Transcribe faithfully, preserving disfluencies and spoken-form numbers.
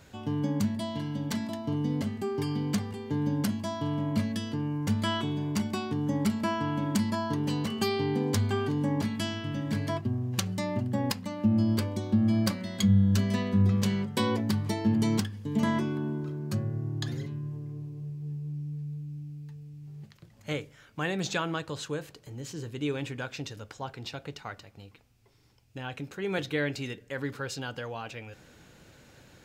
Hey, my name is John Michael Swift, and this is a video introduction to the pluck and chuck guitar technique. Now, I can pretty much guarantee that every person out there watching this